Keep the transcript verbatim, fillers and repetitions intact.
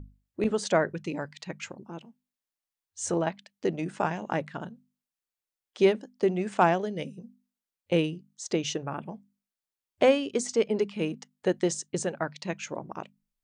We will start with the architectural model. Select the New File icon. Give the new file a name, A Station Model. A is to indicate that this is an architectural model.